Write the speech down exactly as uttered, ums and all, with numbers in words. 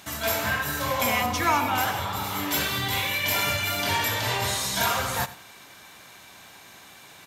and drama.